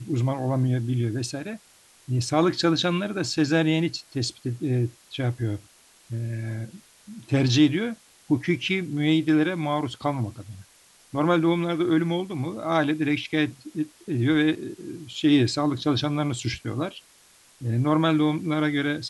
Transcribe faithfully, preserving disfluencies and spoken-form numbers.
uzman olamayabiliyor vesaire. E, sağlık çalışanları da sezaryeni tespit e, şey yapıyor, e, tercih ediyor. Hukuki müeyyidelere maruz kalmamak adına. Normal doğumlarda ölüm oldu mu aile direkt şikayet ediyor ve şeyi sağlık çalışanlarını suçluyorlar. E, normal doğumlara göre